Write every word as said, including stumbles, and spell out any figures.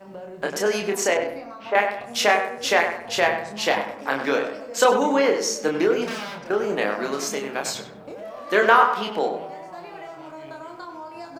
Until you could say, check, check, check, check, check, I'm good. So who is the million billionaire real estate investor? They're not people